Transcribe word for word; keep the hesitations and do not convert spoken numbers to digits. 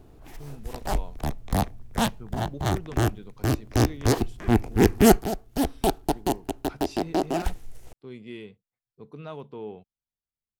좀 뭐랄까 그 못 풀던 문제도 같이 풀게 될 수도 있고, 그리고 같이 해야 또 이게 또 끝나고 또